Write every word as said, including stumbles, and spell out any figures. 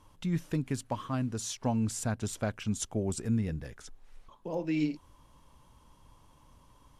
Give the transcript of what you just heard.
do you think is behind the strong satisfaction scores in the index? Well, the